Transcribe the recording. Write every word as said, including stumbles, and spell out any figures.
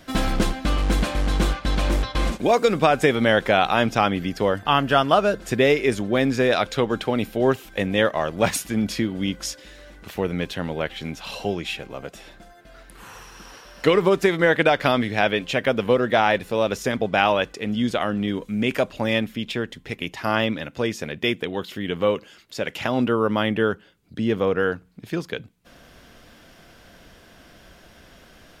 Welcome to Pod Save America. I'm Tommy Vitor. I'm John Lovett. Today is Wednesday, October twenty-fourth, and there are less than two weeks before the midterm elections. Holy shit, Lovett. Go to vote save america dot com if you haven't. Check out the voter guide, fill out a sample ballot, and use our new Make a Plan feature to pick a time and a place and a date that works for you to vote. Set a calendar reminder. Be a voter. It feels good.